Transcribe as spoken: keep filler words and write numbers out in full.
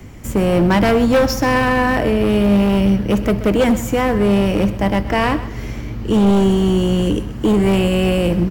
Es maravillosa eh, esta experiencia de estar acá y, y de